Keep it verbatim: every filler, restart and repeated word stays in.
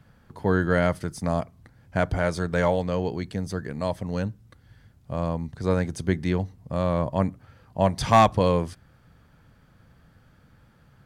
choreographed. It's not haphazard. They all know what weekends they're getting off and when, because um, I think it's a big deal. Uh, on on top of